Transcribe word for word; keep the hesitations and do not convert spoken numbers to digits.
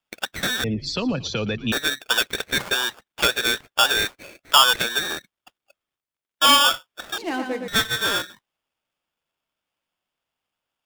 And so much so that he you know,